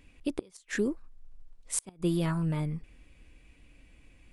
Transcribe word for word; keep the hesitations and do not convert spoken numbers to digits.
"It is true," said the young man.